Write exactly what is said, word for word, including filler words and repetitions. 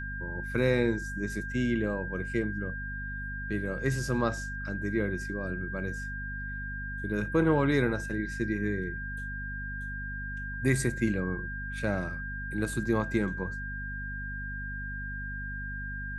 o Friends, de ese estilo, por ejemplo. Pero esos son más anteriores igual, me parece. Pero después no volvieron a salir series de, de ese estilo, ya en los últimos tiempos.